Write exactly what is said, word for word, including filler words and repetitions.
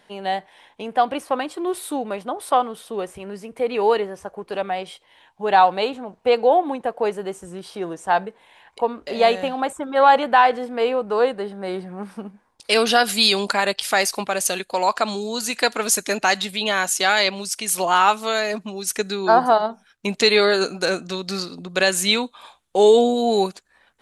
né? Então, principalmente no sul, mas não só no sul, assim, nos interiores, essa cultura mais rural mesmo, pegou muita coisa desses estilos, sabe? Como- E aí tem É, umas similaridades meio doidas mesmo. eu já vi um cara que faz comparação, ele coloca música pra você tentar adivinhar se ah, é música eslava, é música do Aham. interior da- do, do, do Brasil, ou